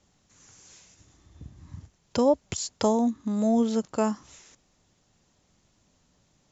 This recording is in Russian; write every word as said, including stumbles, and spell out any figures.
топ сто музыка